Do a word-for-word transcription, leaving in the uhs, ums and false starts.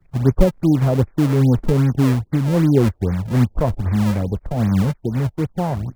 The detective had a feeling akin to humiliation when profiting by the kindness of Mister Thomas.